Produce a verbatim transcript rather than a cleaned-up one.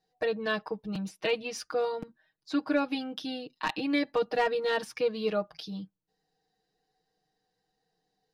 pred nákupným strediskom, cukrovinky a iné potravinárske výrobky.